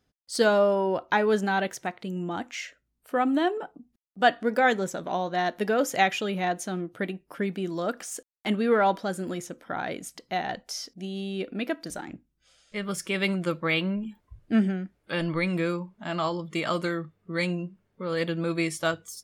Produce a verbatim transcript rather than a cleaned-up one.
So I was not expecting much from them. But regardless of all that, the ghosts actually had some pretty creepy looks, and we were all pleasantly surprised at the makeup design. It was giving The Ring mm-hmm. and Ringu and all of the other Ring-related movies that